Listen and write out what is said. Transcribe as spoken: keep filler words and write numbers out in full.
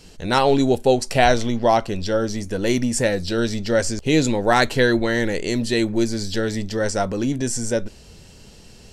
And not only were folks casually rocking jerseys, the ladies had jersey dresses. Here's Mariah Carey wearing an M J Wizards jersey dress. I believe this is at the